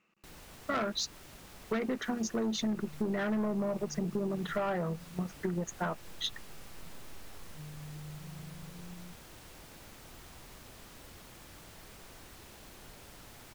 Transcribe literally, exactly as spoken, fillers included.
First, greater translation between animal models and human trials must be established.